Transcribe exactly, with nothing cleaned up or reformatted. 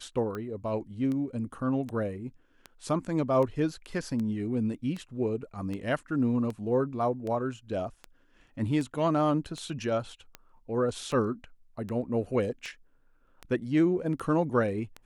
story about you and Colonel Grey, something about his kissing you in the East Wood on the afternoon of Lord Loudwater's death, and he has gone on to suggest, or assert, I don't know which, that you and Colonel Grey